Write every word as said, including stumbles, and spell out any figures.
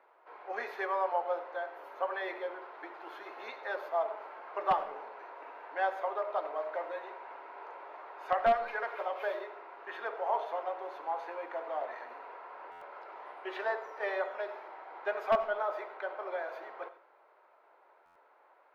ਉਹੀ ਸੇਵਾ ਦਾ ਮੌਕਾ ਦਿੱਤਾ। ਸਭ ਨੇ ਇਹ ਕਿਹਾ ਵੀ ਤੁਸੀਂ ਹੀ ਇਸ ਸਾਲ ਪ੍ਰਧਾਨ ਹੋਵੋਗੇ। ਮੈਂ ਸਭ ਦਾ ਧੰਨਵਾਦ ਕਰਦਾ ਜੀ। ਸਾਡਾ ਜਿਹੜਾ ਕਲੱਬ ਹੈ ਜੀ ਪਿਛਲੇ ਬਹੁਤ ਸਾਲਾਂ ਤੋਂ ਸਮਾਜ ਸੇਵਾ ਹੀ ਕਰਦਾ ਆ ਰਿਹਾ ਜੀ। ਪਿਛਲੇ ਆਪਣੇ ਤਿੰਨ ਸਾਲ ਪਹਿਲਾਂ ਅਸੀਂ ਕੈਂਪ ਲਗਾਇਆ ਸੀ।